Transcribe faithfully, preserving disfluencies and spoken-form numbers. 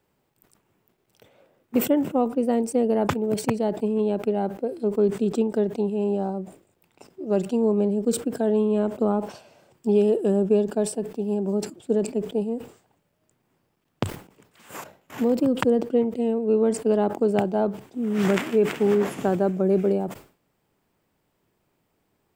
Different frock design से अगर आप यूनिवर्सिटी जाते हैं या फिर आप कोई टीचिंग करती हैं या वर्किंग वूमेन हैं, कुछ भी कर रही हैं आप, तो आप ये वेयर कर सकती हैं। बहुत खूबसूरत लगते हैं, बहुत ही खूबसूरत प्रिंट हैं। व्यूअर्स, अगर आपको ज़्यादा बड़े फूल, ज़्यादा बड़े बड़े आप